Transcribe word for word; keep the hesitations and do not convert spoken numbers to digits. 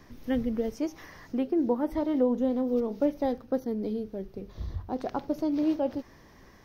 इस तरह की ड्रेसेस, लेकिन बहुत सारे लोग जो है ना वो रोम्पर स्टाइल को पसंद नहीं करते। अच्छा, अब पसंद नहीं करते